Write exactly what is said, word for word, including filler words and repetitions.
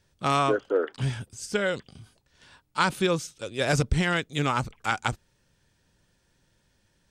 Uh, yes, sir. Sir, I feel as a parent, you know, I, I, I